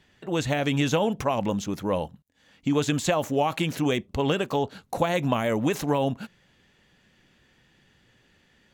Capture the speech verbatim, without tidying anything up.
was having his own problems with Rome. He was himself walking through a political quagmire with Rome.